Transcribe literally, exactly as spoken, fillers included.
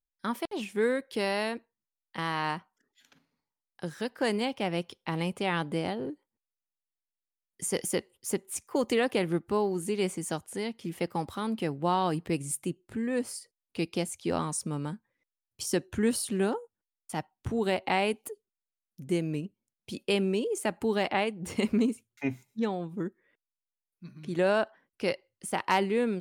En fait, je veux qu'elle reconnecte avec à l'intérieur d'elle ce ce ce petit côté-là qu'elle veut pas oser laisser sortir, qui lui fait comprendre que, wow, il peut exister plus que qu'est-ce qu'il y a en ce moment. Puis ce plus-là, ça pourrait être d'aimer. Puis aimer, ça pourrait être d'aimer qui on veut. Mmh mh. Puis là, que ça allume